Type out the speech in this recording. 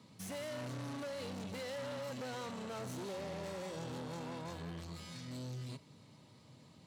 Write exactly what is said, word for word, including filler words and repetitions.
Всем моим бедам назло.